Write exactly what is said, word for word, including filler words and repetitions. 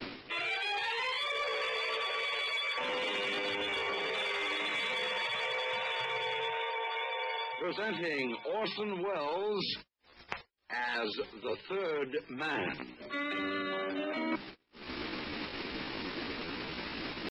Presenting Orson Welles as the Third Man.